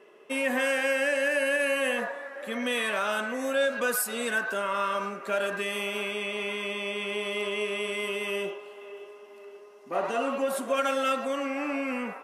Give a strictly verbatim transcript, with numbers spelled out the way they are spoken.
है कि मेरा नूर बसीरत आम कर दे। बदल गुस बड़ लगुन